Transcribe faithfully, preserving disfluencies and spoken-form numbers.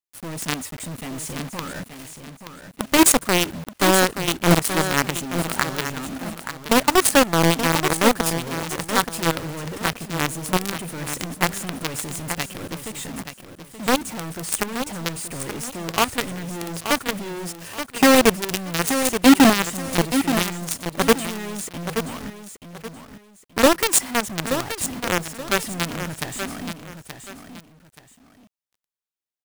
for science fiction, fantasy, and horror. Basically, they're the industry magazine for our genre. They also won the Locus Award, a top-tier award that recognizes new, diverse, and excellent voices in speculative fiction. They tell the storyteller's stories through author interviews, book reviews, curated reading lists, international industry news, obituaries, and more. Locus has been both personally and professionally.